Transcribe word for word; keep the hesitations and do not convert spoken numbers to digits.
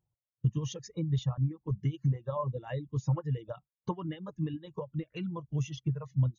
तो जो शख्स इन निशानियों को देख लेगा और दलाइल को समझ लेगा तो वो नेमत मिलने को अपने इल्म और कोशिश की तरफ